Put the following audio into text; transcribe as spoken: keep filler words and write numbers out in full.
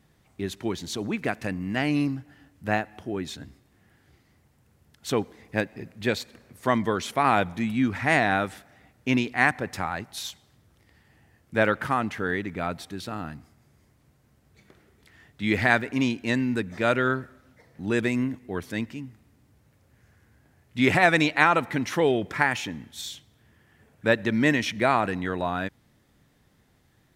is poison. So we've got to name that poison. So uh, just from verse five, do you have any appetites that are contrary to God's design? Do you have any in the gutter living or thinking? Do you have any out of control passions that diminish God in your life?